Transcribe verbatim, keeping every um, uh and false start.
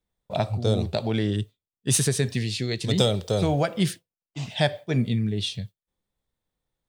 aku betul. tak boleh. It's a sensitive issue actually. Betul, betul. So what if it happen in Malaysia?